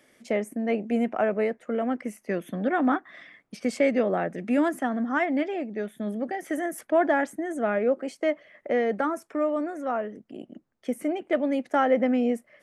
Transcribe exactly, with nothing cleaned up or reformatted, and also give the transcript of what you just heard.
İçerisinde binip arabaya turlamak istiyorsundur ama, işte, şey diyorlardır, Beyoncé Hanım, hayır nereye gidiyorsunuz? Bugün sizin spor dersiniz var. Yok, işte, eee, dans provanız var. Iıı, kesinlikle bunu iptal edemeyiz.